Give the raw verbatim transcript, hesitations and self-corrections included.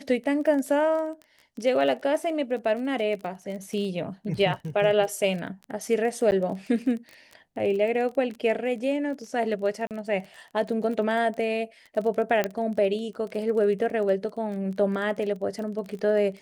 estoy tan cansada, llego a la casa y me preparo una arepa, sencillo, ya, para la cena. Así resuelvo. Ahí le agrego cualquier relleno, tú sabes, le puedo echar, no sé, atún con tomate, la puedo preparar con perico, que es el huevito revuelto con tomate, le puedo echar un poquito de,